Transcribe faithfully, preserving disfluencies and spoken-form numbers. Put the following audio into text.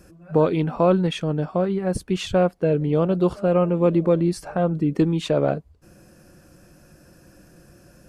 با این حال نشانه‌هایی از پیشرفت در میان دختران والیبالیست هم دیده می‌شود.